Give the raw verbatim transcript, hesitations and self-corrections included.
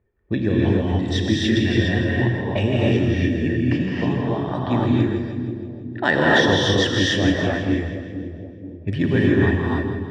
With your long speeches again, and you keep on arguing. I also can speak like you. If you really like